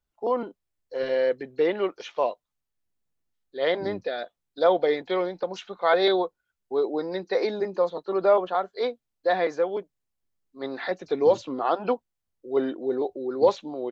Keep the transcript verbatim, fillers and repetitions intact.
تكون آه بتبين له الاشفاق، لان م. انت لو بينت له ان انت مشفق عليه و... و... وان انت ايه اللي انت وصلت له ده ومش عارف ايه، ده هيزود من حته الوصم عنده وال... وال... والوصم